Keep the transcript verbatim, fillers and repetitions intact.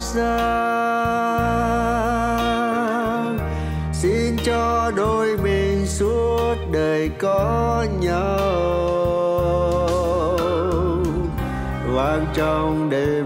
sang, xin cho đôi mình suốt đời có nhau, vang trong đêm